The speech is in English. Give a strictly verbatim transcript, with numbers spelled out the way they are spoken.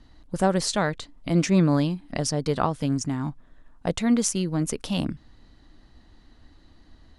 Without a start, and dreamily, as I did all things now, I turned to see whence it came.